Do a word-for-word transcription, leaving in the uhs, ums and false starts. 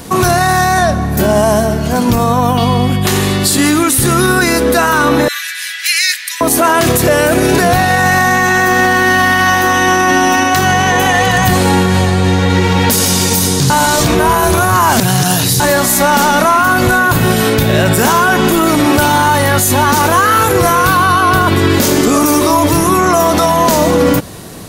내가 널 지울 수 있다면 잊고 살 텐데 나의 사랑아 애달픈 나의 사랑아 부르고 불러도